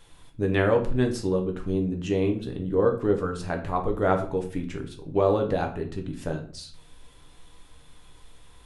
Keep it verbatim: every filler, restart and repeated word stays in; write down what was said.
The narrow peninsula between the James and York Rivers had topographical features well adapted to defense.